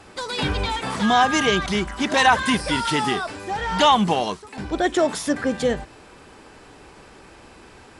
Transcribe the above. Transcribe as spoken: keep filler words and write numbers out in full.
Mavi renkli hiperaktif bir kedi. Gumball. Bu da çok sıkıcı.